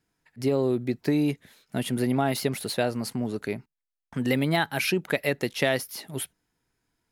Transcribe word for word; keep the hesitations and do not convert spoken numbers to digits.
делаю биты, в общем, занимаюсь всем, что связано с музыкой. Для меня ошибка — это часть успеха.